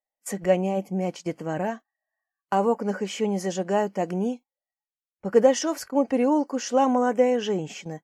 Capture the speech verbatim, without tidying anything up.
гоняет мяч детвора, а в окнах еще не зажигают огни, по Кадашовскому переулку шла молодая женщина